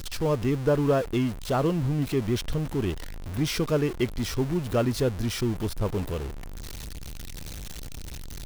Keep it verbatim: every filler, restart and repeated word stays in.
ছোঁয়া দেবদারুরা এই চারণভূমিকে বেষ্টন করে গ্রীষ্মকালে একটি সবুজ গালিচার দৃশ্য উপস্থাপন করে।